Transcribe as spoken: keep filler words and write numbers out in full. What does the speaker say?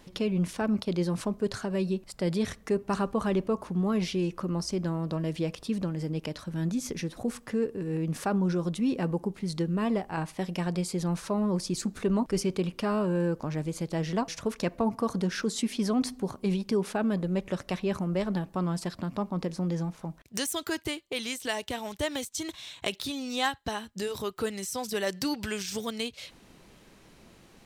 qu'elle, une femme qui a des enfants, peut travailler. C'est-à-dire que par rapport à l'époque où moi j'ai commencé dans, dans la vie active, dans les années quatre-vingt-dix, je trouve qu'une euh, femme aujourd'hui a beaucoup plus de mal à faire garder ses enfants aussi souplement que c'était le cas euh, quand j'avais cet âge-là. Je trouve qu'il n'y a pas encore de choses suffisantes pour éviter aux femmes de mettre leur carrière en berne pendant un certain temps quand elles ont des enfants. De son côté, Élise, la quarantaine, estime qu'il n'y a pas de reconnaissance de la double journée.